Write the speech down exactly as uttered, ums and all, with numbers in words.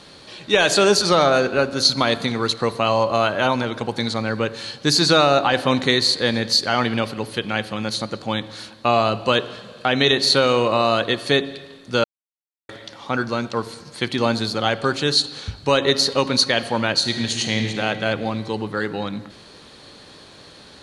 Yeah, so this is a this is my Thingiverse profile. Uh, I only have a couple things on there, but this is a iPhone case, and it's I don't even know if it'll fit an iPhone. That's not the point. Uh, but I made it so uh, it fit the one hundred lens or fifty lenses that I purchased, but it's OpenSCAD format, so you can just change that that one global variable and